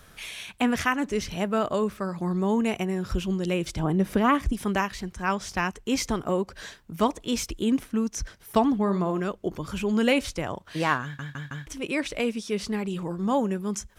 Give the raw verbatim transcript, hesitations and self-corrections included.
En we gaan het dus hebben over hormonen en een gezonde leefstijl. En de vraag die vandaag centraal staat is dan ook: wat is de invloed van hormonen op een gezonde leefstijl? Ja. Laten we eerst eventjes naar die hormonen. Want